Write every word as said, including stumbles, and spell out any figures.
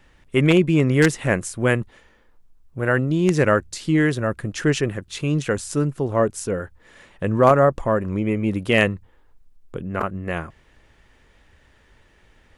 It may be in years hence when, when our knees and our tears and our contrition have changed our sinful hearts, sir, and wrought our pardon, we may meet again, but not now.